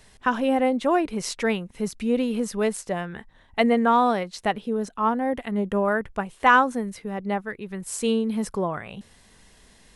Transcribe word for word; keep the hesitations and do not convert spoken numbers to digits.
how he had enjoyed his strength, his beauty, his wisdom, and the knowledge that he was honored and adored by thousands who had never even seen his glory.